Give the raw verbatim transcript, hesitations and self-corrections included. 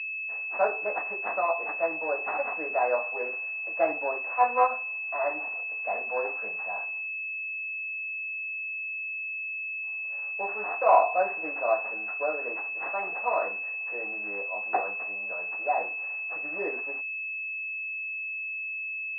So let's kickstart this Game Boy accessory day off with the Game Boy camera and the Game Boy printer. Well, for a start, both of these items were released at the same time during the year of nineteen ninety-eight, to be used with